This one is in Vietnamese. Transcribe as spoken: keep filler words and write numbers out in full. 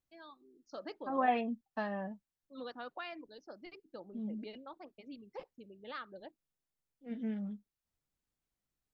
cái um, sở thích của thói nó, quen à. một cái thói quen, một cái sở thích, kiểu mình phải Ừ. biến nó thành cái gì mình thích thì mình mới làm được ấy. Ừ. Ừ.